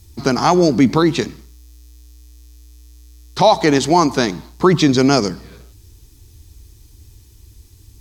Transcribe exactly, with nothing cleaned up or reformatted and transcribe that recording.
then I won't be preaching. Talking is one thing, preaching's another.